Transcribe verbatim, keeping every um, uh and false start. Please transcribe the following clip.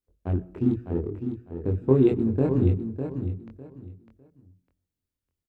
al tifo, per foje interne, interne, interne.